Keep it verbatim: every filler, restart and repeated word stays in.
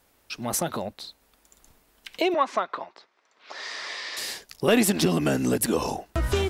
moins cinquante. Et moins cinquante. Ladies and gentlemen, let's go.